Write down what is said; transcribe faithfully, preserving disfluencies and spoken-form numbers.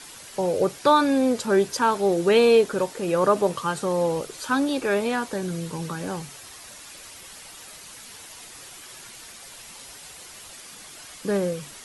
어 어떤 절차고 왜 그렇게 여러 번 가서 상의를 해야 되는 건가요? 네.